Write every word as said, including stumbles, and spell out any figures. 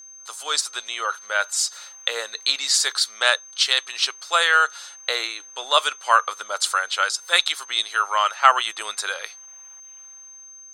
the voice of the New York Mets, an eighty-six Met championship player, a beloved part of the Mets franchise. Thank you for being here, Ron. How are you doing today?